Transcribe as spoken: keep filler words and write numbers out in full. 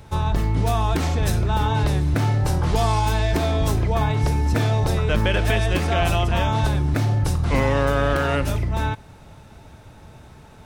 There's a bit of business going on here.